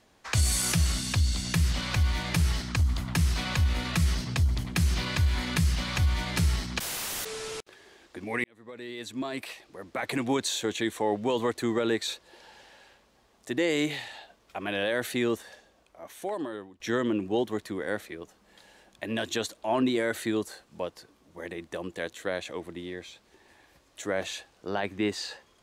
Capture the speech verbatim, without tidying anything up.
Good morning everybody, it's Mike. We're back in the woods searching for World War Two relics. Today I'm at an airfield, a former German World War Two airfield. And not just on the airfield, but where they dumped their trash over the years. Trash like this,